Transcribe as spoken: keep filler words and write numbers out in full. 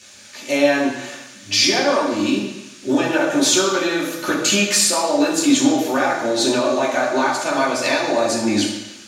And generally, when a conservative critiques Saul Alinsky's rule for radicals, you know, like I, last time I was analyzing these